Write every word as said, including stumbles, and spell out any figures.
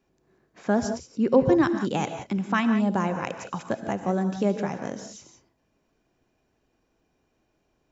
First, you open up the app and find nearby rides offered by volunteer drivers.